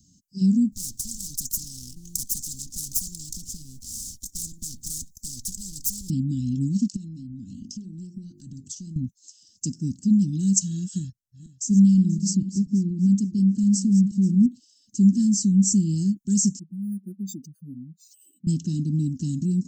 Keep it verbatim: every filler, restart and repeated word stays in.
และรูปแบบที่เราจะเจอกับสถานการณ์เช่นนี้ก็คือการเปิดรับต่อเทคโนโลยีใหม่ๆหรือวิธีการใหม่ๆที่เราเรียกว่า adoption จะเกิดขึ้นอย่างล่าช้าค่ะซึ่งแน่นอนที่สุดก็คือมันจะเป็นการส่งผลถึงการสูญเสียประสิทธิภาพและประสิทธิผลในการดำเนินการเรื่อง